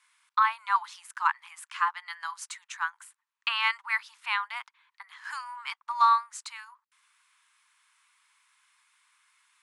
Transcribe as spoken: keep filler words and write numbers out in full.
I know what he's got in his cabin in those two trunks, and where he found it, and whom it belongs to.